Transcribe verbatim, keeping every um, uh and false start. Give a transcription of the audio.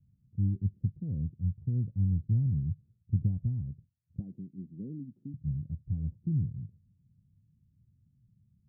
through its support and called on Aswani to drop out, citing Israeli treatment of Palestinians.